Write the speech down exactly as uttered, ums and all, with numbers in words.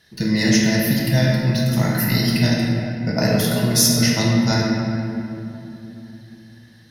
oder mehr Steifigkeit und Tragfähigkeit bei weitaus größerer Spannbreiten.